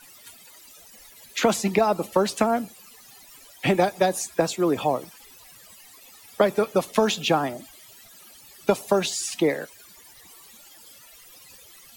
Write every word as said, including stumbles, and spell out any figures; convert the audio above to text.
Trusting God the first time, and that, that's that's really hard. Right? The, the first giant, the first scare.